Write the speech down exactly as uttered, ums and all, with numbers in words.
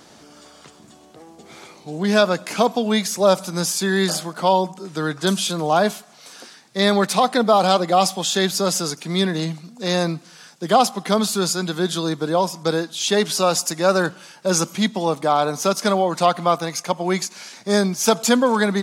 Well, we have a couple weeks left in this series we're called The Redemption Life. And we're talking about how the gospel shapes us as a community. And the gospel comes to us individually, but it also but it shapes us together as the people of God. And so that's kind of what we're talking about the next couple weeks. In September, we're going to be